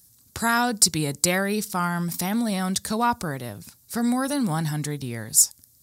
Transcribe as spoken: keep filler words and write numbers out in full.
Proud to be a dairy farm family-owned cooperative for more than one hundred years.